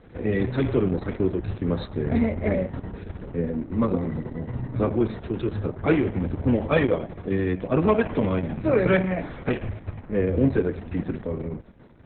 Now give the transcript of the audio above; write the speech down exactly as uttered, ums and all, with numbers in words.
えー、タイトルも先ほど聞きまして、えーえー、まずザ・ボイス強調ですから愛を込めて、この愛が、えー、とアルファベットの愛なんですね。そうですね。はい、えー、音声だけ聞いてると